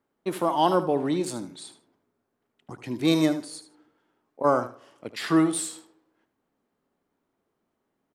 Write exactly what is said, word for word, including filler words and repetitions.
for honorable reasons, or convenience, or a truce.